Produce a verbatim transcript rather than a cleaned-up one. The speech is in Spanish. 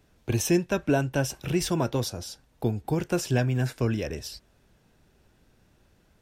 Presenta plantas rizomatosas, con cortas láminas foliares.